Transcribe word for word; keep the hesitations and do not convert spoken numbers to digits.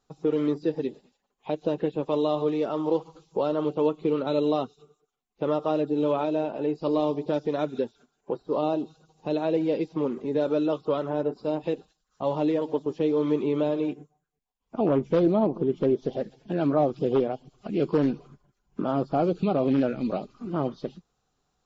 أكثر من سحرك حتى كشف الله لي أمره وأنا متوكل على الله، كما قال جل وعلا: أليس الله بكاف عبده؟ والسؤال: هل علي إثم إذا بلغت عن هذا الساحر، أو هل ينقص شيء من إيماني؟ أول شيء ما هو كل شيء سحر، الأمراض كثيرة، قد يكون ما أصابك مرض من الأمراض، ما هو سحر.